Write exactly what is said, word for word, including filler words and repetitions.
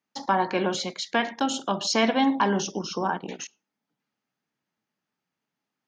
para que los expertos observen a los usuarios.